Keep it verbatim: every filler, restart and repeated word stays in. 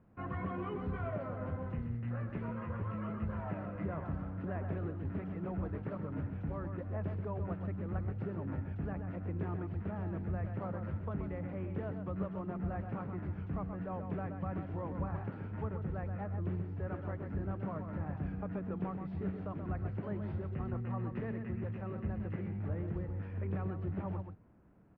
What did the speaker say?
Black militants taking over the government. Word to Esco, I take it like a gentleman. Black economics, buying a black product. Funny they hate us, but love on our black pockets. Profit off black bodies worldwide. What if black athletes said I'm practicing apartheid? I bet the market shifts something like a slave ship. Unapologetically, a talent not to be played with. Acknowledging power.